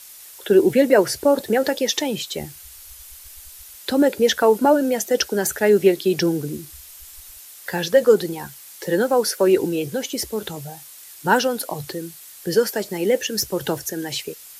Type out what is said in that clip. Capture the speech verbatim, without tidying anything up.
który uwielbiał sport, miał takie szczęście. Tomek mieszkał w małym miasteczku na skraju wielkiej dżungli. Każdego dnia trenował swoje umiejętności sportowe, marząc o tym, by zostać najlepszym sportowcem na świecie.